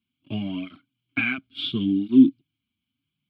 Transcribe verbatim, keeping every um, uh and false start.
are absolute